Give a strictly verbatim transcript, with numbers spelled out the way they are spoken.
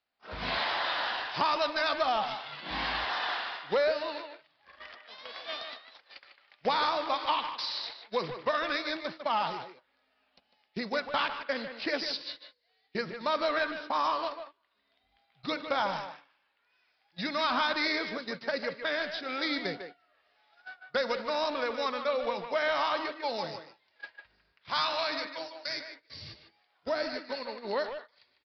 Holler never. Well, while the ox was burning in the fire, he went back and kissed his mother and father goodbye. You know how it is when you tell your parents you're leaving. They would normally want to know, well, where are you going? How are you going to make it? Where are you going to work?